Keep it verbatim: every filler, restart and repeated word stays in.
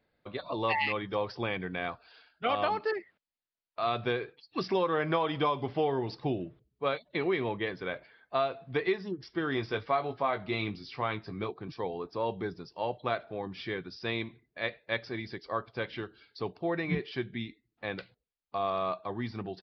Yeah, I love Naughty Dog slander now. No, um, don't they? Uh, the was slaughtering Naughty Dog before it was cool, but you know, we ain't gonna get into that. Uh, the Izzy experience at five oh five Games is trying to milk control. It's all business. All platforms share the same x eighty-six architecture, so porting it should be an uh, a reasonable